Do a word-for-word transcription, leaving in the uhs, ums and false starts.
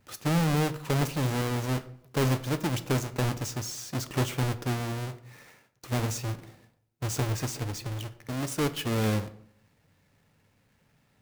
Постигна ли какво мислиш за, за този епизод и въобще за темата с изключването и това да си не съгласи себе си? Мисля, че